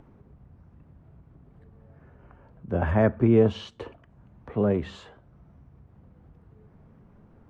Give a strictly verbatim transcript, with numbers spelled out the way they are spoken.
The happiest place.